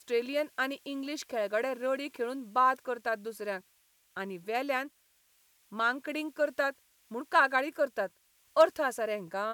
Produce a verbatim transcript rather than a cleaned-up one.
Australian आनी English खेळगडे ready खेळून बाद करतात दुसऱ्यांक, आनी वेल्यान मांकडिंग करतात म्हूण कागाळी करतात. अर्थ आसा रे हेंका?